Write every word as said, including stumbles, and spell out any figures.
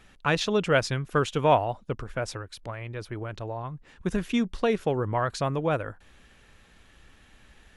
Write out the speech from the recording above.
"I shall address him first of all," the professor explained as we went along, with a few playful remarks on the weather.